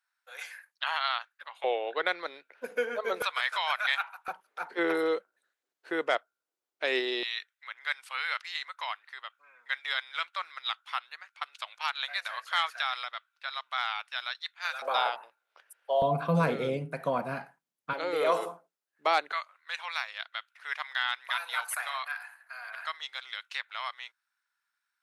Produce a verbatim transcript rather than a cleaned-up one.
เฮ้ยอ่าโอ้โหก็นั่นมันนั่นมันสมัยก่อนไงคือคือแบบไอเหมือนเงินเฟ้ออะพี่เมื่อก่อนคือแบบเงินเดือนเริ่มต้นมันหลักพันใช่ไหมพันสองพันอะไรเงี้ยแต่ว่าข้าวจานละแบบจานละบาทจานละยี่สิบห้าสตางค์ทองเท่าไหร่เองแต่ก่อนอะพันเดียวบ้านก็ไม่เท่าไหร่อ่ะแบบคือทำงานงานเดียวมันก็มันก็มีเงินเหลือเก็บแล้วอ่ะมี